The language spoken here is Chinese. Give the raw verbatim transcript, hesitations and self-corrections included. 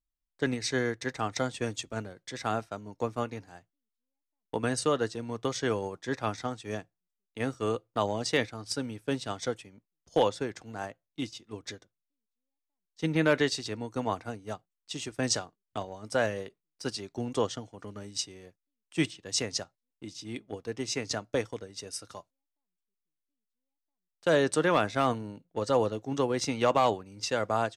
这里是职场商学院举办的职场 F M 官方电台。我们所有的节目都是由职场商学院联合老王线上私密分享社群破碎重来一起录制的。今天的这期节目跟往常一样，继续分享老王在自己工作生活中的一些具体的现象，以及我对这现象背后的一些思考。在昨天晚上，我在我的工作微信一八五零七二八